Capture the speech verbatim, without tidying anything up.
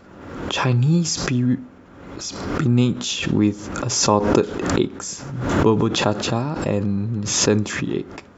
Chinese Spinach with Assorted Eggs Bubur Cha Cha and Century Egg